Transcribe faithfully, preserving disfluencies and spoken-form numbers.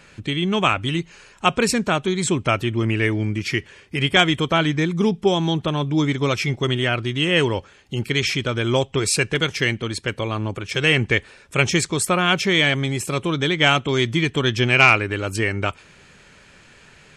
rinnovabili ha presentato i risultati duemilaundici. I ricavi totali del gruppo ammontano a due virgola cinque miliardi di euro, in crescita dell'otto virgola sette per cento rispetto all'anno precedente. Francesco Starace è amministratore delegato e direttore generale dell'azienda.